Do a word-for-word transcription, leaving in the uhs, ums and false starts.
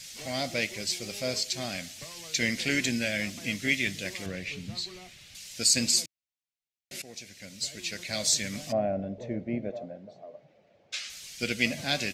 require bakers for the first time to include in their ingredient declarations the synthetic fortificants, which are calcium, iron and two B vitamins, that have been added